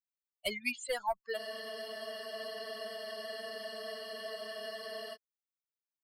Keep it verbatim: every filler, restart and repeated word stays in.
Elle lui fait remplacer